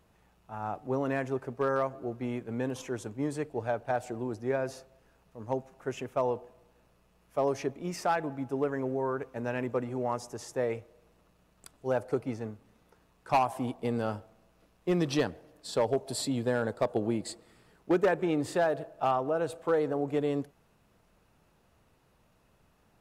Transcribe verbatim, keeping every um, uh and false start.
Uh, Will and Angela Cabrera will be the ministers of music. We'll have Pastor Luis Diaz from Hope Christian Fellow, Fellowship Eastside will be delivering a word, and then anybody who wants to stay, we'll have cookies and coffee in the in the gym. So hope to see you there in a couple weeks. With that being said, uh, let us pray, then we'll get in.